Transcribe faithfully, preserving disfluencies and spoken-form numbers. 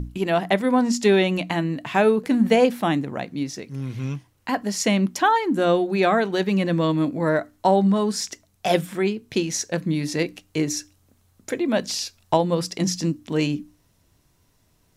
you know, everyone's doing and how can they find the right music? Mm-hmm. At the same time, though, we are living in a moment where almost every piece of music is pretty much almost instantly